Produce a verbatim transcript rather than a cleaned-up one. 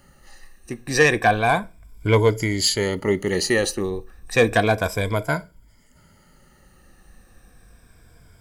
την ξέρει καλά, λόγω της προϋπηρεσίας του, ξέρει καλά τα θέματα.